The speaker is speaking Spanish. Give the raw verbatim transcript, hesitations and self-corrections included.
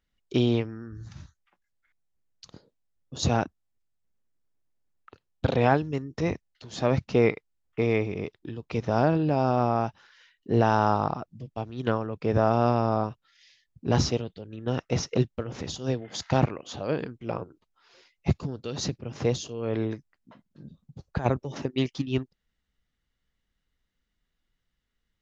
Y, o sea, realmente tú sabes que eh, lo que da la, la dopamina o lo que da la serotonina es el proceso de buscarlo, ¿sabes? En plan, es como todo ese proceso, el buscar doce mil quinientos.